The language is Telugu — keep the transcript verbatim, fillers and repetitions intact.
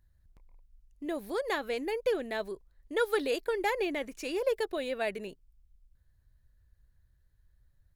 నువ్వు నా వెన్నంటి ఉన్నావు, నువ్వు లేకుండా నేనది చెయ్యలేకపోయేవాడిని.